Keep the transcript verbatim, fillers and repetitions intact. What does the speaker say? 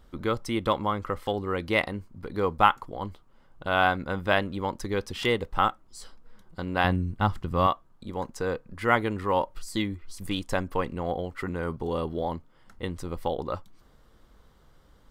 go to your .minecraft folder again, but go back one, um, and then you want to go to shader packs, and then after that you want to drag and drop Zeus v ten point zero Ultra No Blur one into the folder.